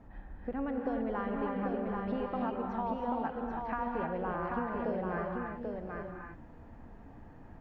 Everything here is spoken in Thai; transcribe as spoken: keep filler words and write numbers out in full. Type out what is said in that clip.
คือถ้ามันเกินเวลาจริงๆค่ะพี่ต้องรับผิดชอบเรื่องแบบค่าเสียเวลาที่มันเกินมาที่มันเกินมา